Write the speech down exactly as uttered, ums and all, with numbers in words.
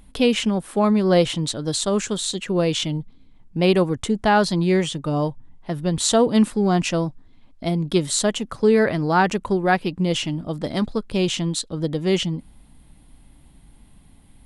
Educational formulations of the social situation made over two thousand years ago have been so influential and give such a clear and logical recognition of the implications of the division